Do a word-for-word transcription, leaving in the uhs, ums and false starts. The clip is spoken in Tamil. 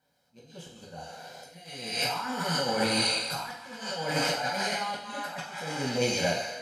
என்று சொல்கிறார். காணுகின்ற ஒளி காட்டுகின்ற ஒளிக்கு அடையாளம் காட்டிக் கொள்வதில்லை.